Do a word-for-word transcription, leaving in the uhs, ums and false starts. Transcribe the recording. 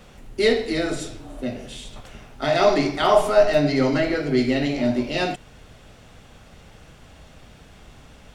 It is finished. I am the Alpha and the Omega, the beginning and the end.